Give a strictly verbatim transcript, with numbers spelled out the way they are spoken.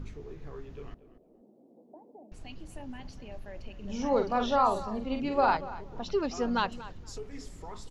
How are you doing? Джой, пожалуйста, не перебивай. Пошли вы все нафиг.